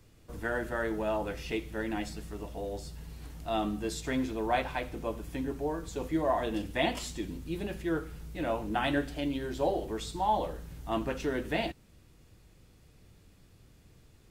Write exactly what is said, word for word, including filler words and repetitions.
very, very well. They're shaped very nicely for the holes. Um, the strings are the right height above the fingerboard. So if you are an advanced student, even if you're, you know, nine or ten years old or smaller, um, but you're advanced,